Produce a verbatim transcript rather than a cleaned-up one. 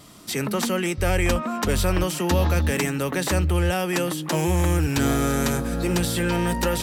Siento solitario, besando su boca, queriendo que sean tus labios. Oh, nah, dime si lo nuestro es